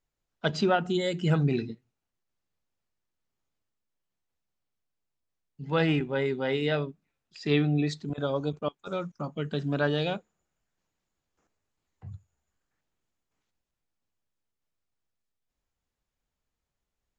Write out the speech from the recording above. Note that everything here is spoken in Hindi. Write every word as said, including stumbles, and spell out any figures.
अच्छी बात यह है कि हम मिल गए। वही वही वही, अब सेविंग लिस्ट में रहोगे प्रॉपर, और प्रॉपर टच में रह जाएगा।